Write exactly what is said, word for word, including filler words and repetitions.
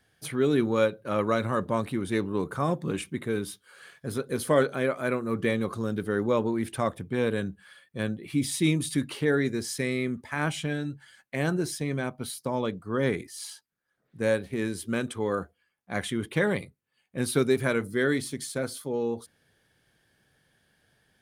It's really what, uh, Reinhard Bonnke was able to accomplish because as as far I I don't know Daniel Kolenda very well, but we've talked a bit, and and he seems to carry the same passion and the same apostolic grace that his mentor actually was carrying, and so they've had a very successful